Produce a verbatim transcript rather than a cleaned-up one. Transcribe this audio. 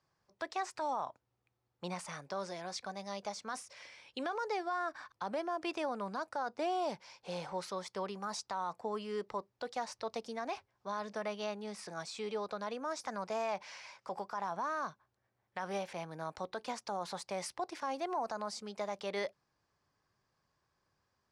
ポッドキャスト、皆さんどうぞよろしくお願いいたします。今まではアベマビデオの中で、えー、放送しておりましたこういうポッドキャスト的なねワールドレゲエニュースが終了となりましたので、ここからはラブ エフエム のポッドキャスト、そして Spotify でもお楽しみいただける